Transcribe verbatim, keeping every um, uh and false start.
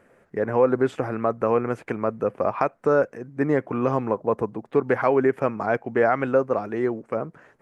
يعني هو اللي بيشرح المادة، هو اللي ماسك المادة، فحتى الدنيا كلها ملخبطة. الدكتور بيحاول يفهم معاك وبيعمل اللي يقدر عليه، وفاهم